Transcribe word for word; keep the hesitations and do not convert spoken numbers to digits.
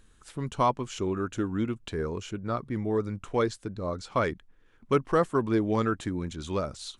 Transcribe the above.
from top of shoulder to root of tail should not be more than twice the dog's height, but preferably one or two inches less.